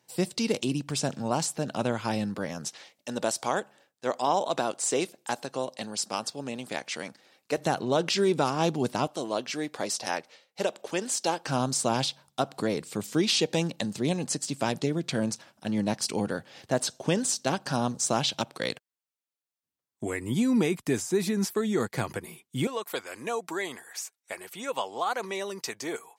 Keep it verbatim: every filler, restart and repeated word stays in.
fifty to eighty percent less than other high-end brands. And the best part? They're all about safe, ethical, and responsible manufacturing. Get that luxury vibe without the luxury price tag. Hit up quince.com slash upgrade for free shipping and three sixty-five day returns on your next order. That's quince.com slash upgrade. When you make decisions for your company, you look for the no-brainers. And if you have a lot of mailing to do,